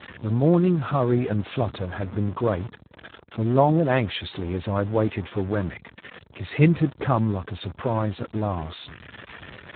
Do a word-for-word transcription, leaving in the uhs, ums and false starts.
The morning hurry and flutter had been great, for long and anxiously as I had waited for Wemmick, his hint had come like a surprise at last.